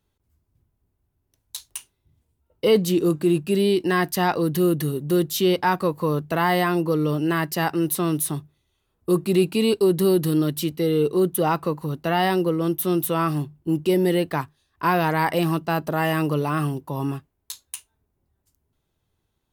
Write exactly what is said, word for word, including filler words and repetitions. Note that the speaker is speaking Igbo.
Eji okirikiri na-acha odo odo dochie akụkụ trayangụlụ na-acha ntụ ntụ. Okirikiri odo odo nọchitere otu akụkụ trayangụlụ ntụ ntụ ahụ, nke mere ka a ghara ịhụta trayangụlụ ahụ nke ọma.